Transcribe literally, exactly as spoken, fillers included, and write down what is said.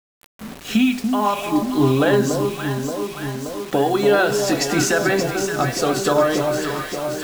Heat of Lesboia sixty-seven. I'm so sorry.